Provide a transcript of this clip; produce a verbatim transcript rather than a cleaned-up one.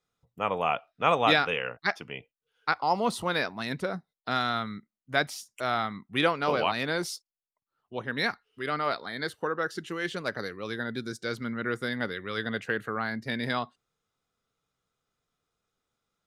Not a lot. Not a lot yeah, there I, to me. I almost went Atlanta. Um, that's um, we don't know Atlanta's. Well, hear me out. We don't know Atlanta's quarterback situation. Like, are they really going to do this Desmond Ridder thing? Are they really going to trade for Ryan Tannehill?